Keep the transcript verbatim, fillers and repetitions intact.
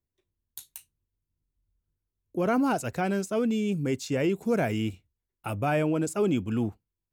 ƙorama a tsakanin tsauni mai ciyayi koraye a bayan wani tsauni bulu.